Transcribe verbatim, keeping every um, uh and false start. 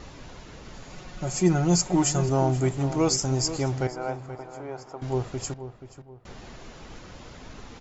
Афина, мне скучно дома быть, не просто ни с кем поиграть. Хочу я с тобой, хочу, хочу.